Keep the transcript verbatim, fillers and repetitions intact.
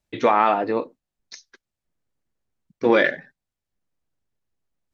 被抓了，就对。